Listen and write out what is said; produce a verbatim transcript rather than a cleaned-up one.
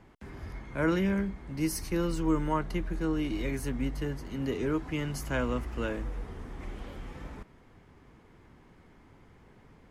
Earlier, these skills were more typically exhibited in the European style of play.